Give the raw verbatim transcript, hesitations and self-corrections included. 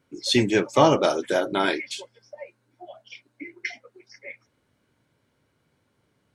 seemed to have thought about it that night.